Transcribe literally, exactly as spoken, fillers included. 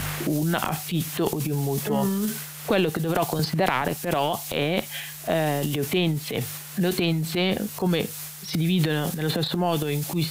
un affitto o di un mutuo. Mm. Quello che dovrò considerare però è eh, le utenze. Le utenze, come si dividono nello stesso modo in cui